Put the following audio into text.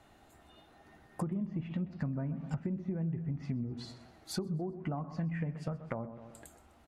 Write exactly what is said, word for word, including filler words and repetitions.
Korean systems combine offensive and defensive moves, so both locks and strikes are taught.